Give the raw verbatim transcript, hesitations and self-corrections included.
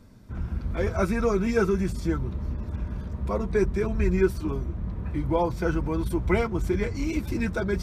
As ironias do destino. Para o P T, um ministro igual o Sérgio Moro no Supremo seria infinitamente